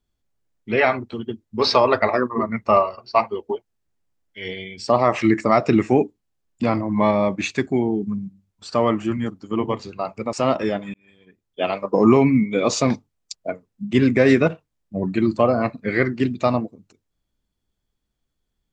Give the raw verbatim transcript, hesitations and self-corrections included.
ليه يا عم بتقول كده؟ بص هقول لك على حاجه بما ان انت صاحبي واخويا. إيه، الصراحه في الاجتماعات اللي فوق، يعني هم بيشتكوا من مستوى الجونيور ديفلوبرز اللي عندنا سنه يعني. يعني انا بقول لهم إن اصلا يعني الجيل الجاي ده، هو الجيل اللي طالع غير الجيل بتاعنا.